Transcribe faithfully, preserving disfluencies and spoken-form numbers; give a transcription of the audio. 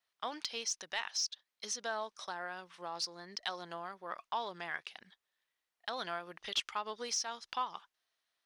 Own taste the best. Isabel, Clara, Rosalind, Eleanor were all American. Eleanor would pitch probably Southpaw.